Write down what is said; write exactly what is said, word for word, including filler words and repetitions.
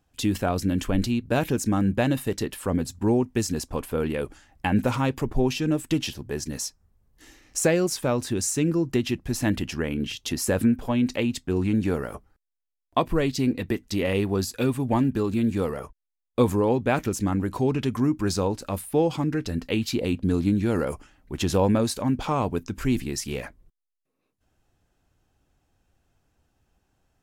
two thousand twenty, Bertelsmann benefited from its broad business portfolio and the high proportion of digital business. Sales fell to a single-digit percentage range to seven point eight billion euro. Operating EBITDA was over one billion euro. Overall, Bertelsmann recorded a group result of four hundred eighty-eight million euro, which is almost on par with the previous year.